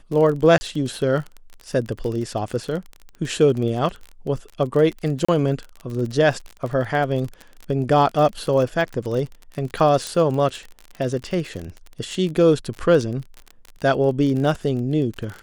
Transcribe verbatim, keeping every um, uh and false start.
"Lord bless you, sir," said the police officer, who showed me out, with a great enjoyment of the jest of her having been got up so effectively and caused so much hesitation. "If she goes to prison, that will be nothing new to